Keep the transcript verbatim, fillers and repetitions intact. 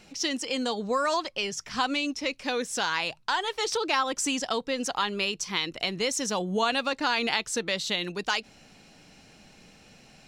in the world is coming to COSI. Unofficial Galaxies opens on May tenth, and this is a one-of-a-kind exhibition with like